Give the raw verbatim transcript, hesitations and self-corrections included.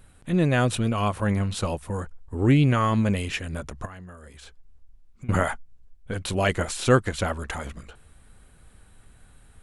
an announcement offering himself for re-nomination at the primaries. It's like a circus advertisement.